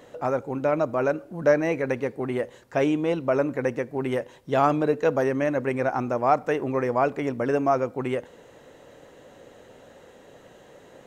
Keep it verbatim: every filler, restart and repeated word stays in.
அதற்கு உண்டான பலன் உடனே கிடைக்கக்கூடிய, கைமேல் பலன் கிடைக்கக்கூடிய, யாமிருக்க பயமேன் அப்படிங்கிற அந்த வார்த்தை உங்களுடைய வாழ்க்கையில் பலிதமாகக்கூடிய